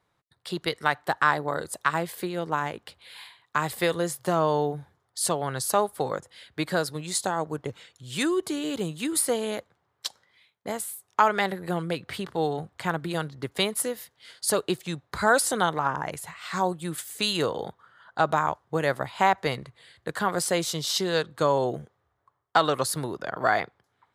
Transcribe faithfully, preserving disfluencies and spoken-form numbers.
Keep it like the I words. I feel like, I feel as though, so on and so forth. Because when you start with the you did and you said, that's automatically going to make people kind of be on the defensive. So if you personalize how you feel about whatever happened, the conversation should go a little smoother, right?